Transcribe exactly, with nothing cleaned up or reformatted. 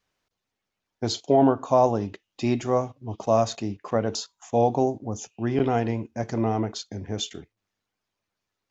His former colleague Deirdre McCloskey credits Fogel with reuniting economics and history.